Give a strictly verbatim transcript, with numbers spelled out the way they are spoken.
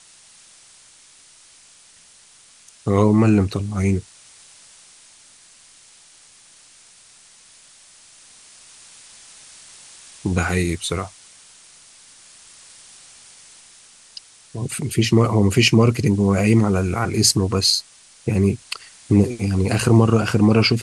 اه، هما اللي مطلعينه. ده حقيقي بصراحة. هو مفيش مار... هو مفيش ماركتينج، هو قايم على ال... على الاسم وبس. يعني يعني آخر مرة آخر مرة شفت